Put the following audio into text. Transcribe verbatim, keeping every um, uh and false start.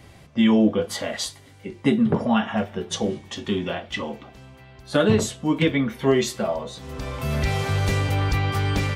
the auger test. It didn't quite have the torque to do that job. So this we're giving three stars.